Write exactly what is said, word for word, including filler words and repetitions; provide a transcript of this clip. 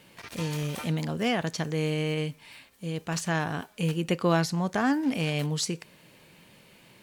e, hemen gaude, arratsalde e, pasa egiteko asmotan, e, musik